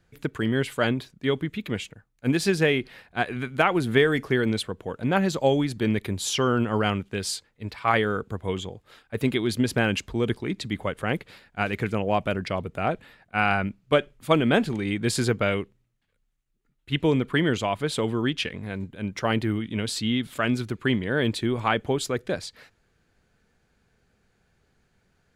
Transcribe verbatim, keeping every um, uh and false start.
the Premier's friend, the O P P Commissioner. And this is a, uh, th- that was very clear in this report. And that has always been the concern around this entire proposal. I think it was mismanaged politically, to be quite frank. Uh, they could have done a lot better job at that. Um, but fundamentally, this is about people in the Premier's office overreaching and, and trying to, you know, see friends of the Premier into high posts like this.